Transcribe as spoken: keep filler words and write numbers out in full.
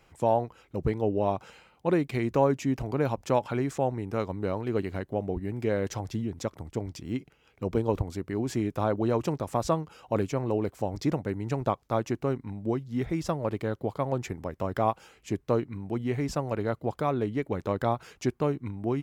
方盧比奧話：我哋期待住同佢哋合作，喺呢方面都係咁樣，呢個亦係國務院嘅創始原則同宗旨。盧比奧同時表示，但係會有衝突發生，我哋將努力防止同避免衝突，但係絕對唔會以犧牲我哋嘅國家安全為代價，絕對唔會以犧牲我哋嘅國家利益為代價，絕對唔會